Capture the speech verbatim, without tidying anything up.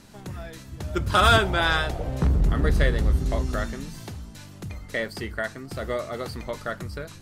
The Pern Man! I'm rotating with hot Krakens. K F C Krakens. I got I got some hot Krakens here.